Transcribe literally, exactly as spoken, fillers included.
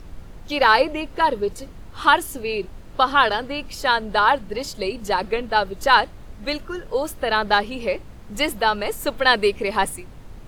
ਕਿਰਾਏ ਦੇ ਘਰ ਵਿੱਚ ਹਰ ਸਵੇਰ ਪਹਾੜਾਂ ਦੇ ਇੱਕ ਸ਼ਾਨਦਾਰ ਦ੍ਰਿਸ਼ ਲਈ ਜਾਗਣ ਦਾ ਵਿਚਾਰ ਬਿਲਕੁਲ ਉਸ ਤਰ੍ਹਾਂ ਦਾ ਹੀ ਹੈ ਜਿਸ ਦਾ ਮੈਂ ਸੁਪਨਾ ਦੇਖ ਰਿਹਾ ਸੀ।